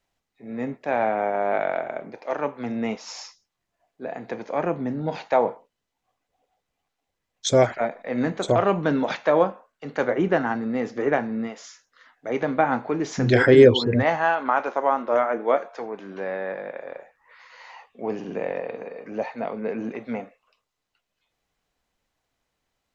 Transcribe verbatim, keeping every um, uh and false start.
ان انت بتقرب من ناس، لا انت بتقرب من محتوى. صح. فان انت صح. تقرب من محتوى، انت بعيدا عن الناس، بعيد عن الناس، بعيدا بقى عن كل دي السلبيات اللي حقيقة بصراحة. قلناها، ما عدا طبعا ضياع الوقت وال وال اللي احنا قلنا الادمان.